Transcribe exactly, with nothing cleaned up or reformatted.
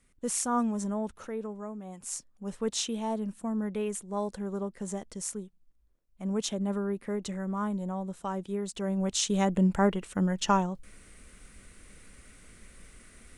This song was an old cradle romance, with which she had in former days lulled her little Cosette to sleep, and which had never recurred to her mind in all the five years during which she had been parted from her child.